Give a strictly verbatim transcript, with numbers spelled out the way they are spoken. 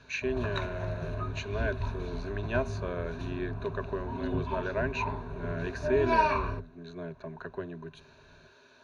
Общение начинает заменяться, и то, какое мы его знали раньше, Excel, не знаю, там какой-нибудь